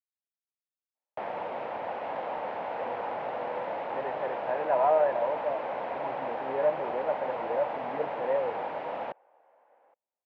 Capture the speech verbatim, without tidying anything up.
Se le sale la baba de la boca como si no tuvieran neuronas, se les hubiera fundido el cerebro.